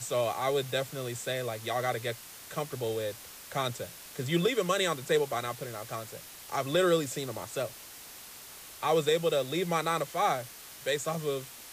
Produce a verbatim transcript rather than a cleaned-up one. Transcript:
So I would definitely say, like, y'all got to get comfortable with content, because you're leaving money on the table by not putting out content. I've literally seen it myself. I was able to leave my nine to five based off of